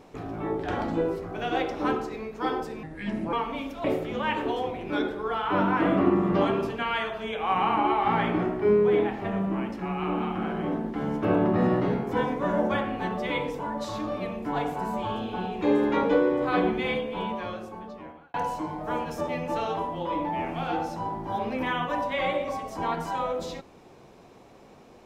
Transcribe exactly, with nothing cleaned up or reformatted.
But I like hunting, grunting, money. I feel at home in the crime. Undeniably, I'm way ahead of my time. Remember when the days were chewy and Pleistocene? How you made me those pajamas from the skins of woolly mammoths. Only nowadays it's not so chewy.